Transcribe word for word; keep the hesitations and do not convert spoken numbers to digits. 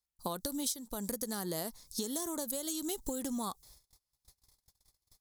Automation பண்றதுனால எல்லாரோட வேலையுமே போயிடுமா?